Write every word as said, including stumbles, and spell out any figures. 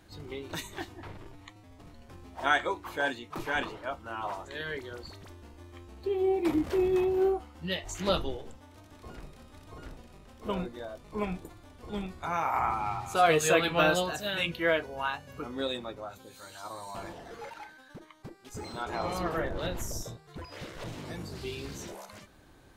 To me. Alright, oh, strategy, strategy. Oh, now I lost. There he goes. Next level. Oh my god. Ah. Sorry, second best. I think you're at last. I'm really in like last place right now. I don't know why. This is not how it's Alright, let's... Beans.